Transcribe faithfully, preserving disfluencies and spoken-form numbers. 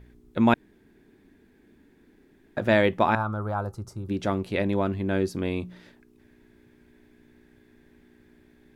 it might be varied, but I am a reality T V junkie. Anyone who knows me